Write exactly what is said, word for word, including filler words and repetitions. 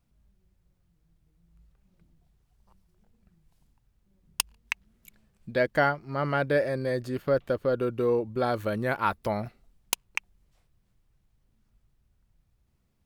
Ɖeka mama ɖe ene dzi ƒe teƒeɖoɖo blaeve nye atɔ̃.